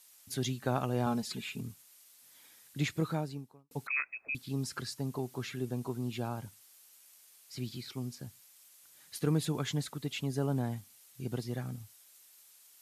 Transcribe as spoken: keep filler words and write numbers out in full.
co říká, ale já neslyším. Když procházím kolem okna, svítím s krstenkou košili venkovní žár. Svítí slunce. Stromy jsou až neskutečně zelené, je brzy ráno.